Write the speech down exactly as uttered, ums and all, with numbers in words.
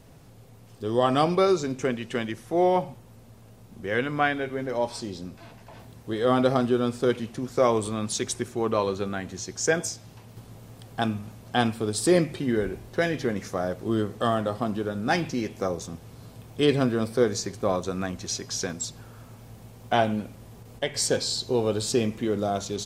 The raw numbers in twenty twenty-four, bearing in mind that we're in the off-season, we earned one hundred thirty-two thousand sixty-four dollars and ninety-six cents. And, and for the same period, twenty twenty-five, we've earned one hundred ninety-eight thousand eight hundred thirty-six dollars and ninety-six cents. And excess over the same period last year.